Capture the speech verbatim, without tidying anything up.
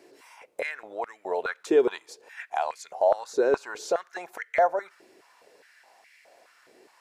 and Water World activities. Allison Hall says there's something for every